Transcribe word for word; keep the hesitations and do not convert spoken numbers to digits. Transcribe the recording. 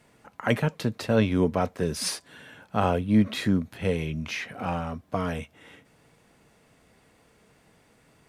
I got to tell you about this uh, YouTube page uh, by